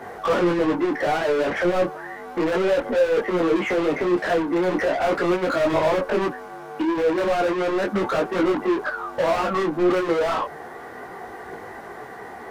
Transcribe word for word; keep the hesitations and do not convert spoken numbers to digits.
kooxda nabaddiidka ah ee al-shabaab deegaanadaas sida lagu sheegay ka mid tahay deegaanka halka loo yaqaano Orotan iyo Yabaarayo dhulkaasi runtii oo ah dhul buuran ah